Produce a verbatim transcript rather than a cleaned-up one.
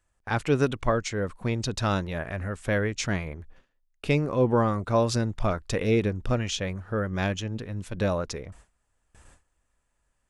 After the departure of Queen Titania and her fairy train, King Oberon calls in Puck to aid in punishing her imagined infidelity.